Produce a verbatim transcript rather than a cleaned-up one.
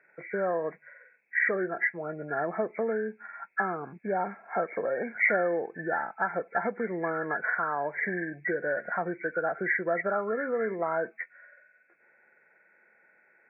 field she'll be much more in the know, hopefully. Um, yeah, hopefully. So, yeah, I hope I hope we learn, like, how he did it, how he figured out who she was. But I really, really liked